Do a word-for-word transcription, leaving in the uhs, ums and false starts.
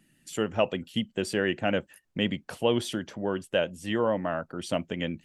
sort of helping keep this area kind of maybe closer towards that zero mark or something. And